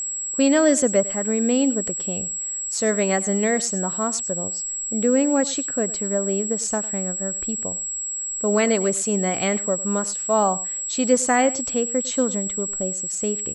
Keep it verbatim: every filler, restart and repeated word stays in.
Queen Elizabeth had remained with the king, serving as a nurse in the hospitals and doing what she could to relieve the suffering of her people. But when it was seen that Antwerp must fall, she decided to take her children to a place of safety.